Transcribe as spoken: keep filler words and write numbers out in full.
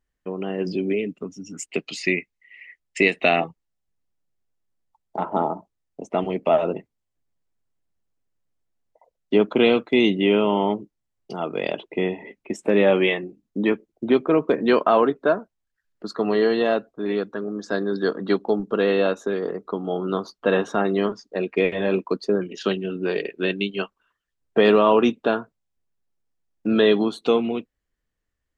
una S U V, entonces, este, pues sí, sí está, ajá, está muy padre. Yo creo que yo, a ver, ¿qué, qué estaría bien? Yo, yo creo que yo ahorita, pues como yo ya te digo, tengo mis años, yo, yo compré hace como unos tres años el que era el coche de mis sueños de, de niño, pero ahorita me gustó mucho